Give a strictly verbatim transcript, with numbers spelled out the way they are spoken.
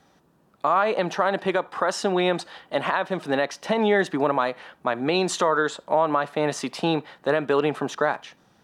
I am trying to pick up Preston Williams and have him for the next ten years be one of my, my main starters on my fantasy team that I'm building from scratch.